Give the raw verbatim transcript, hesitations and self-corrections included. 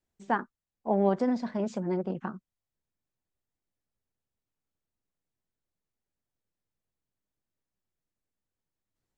萨，我我真的是很喜欢那个地方。